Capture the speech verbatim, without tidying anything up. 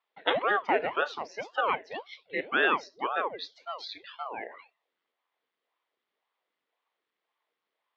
Noter de façon systématique les bases de l'acoustique du crâne.